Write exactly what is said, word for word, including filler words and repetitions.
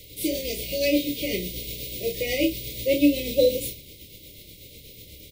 Feeling as high as you can, okay? Then you want to hold the